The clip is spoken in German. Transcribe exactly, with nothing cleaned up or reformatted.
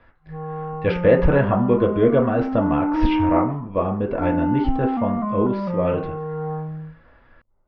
Der spätere Hamburger Bürgermeister Max Schramm war mit einer Nichte von Oswald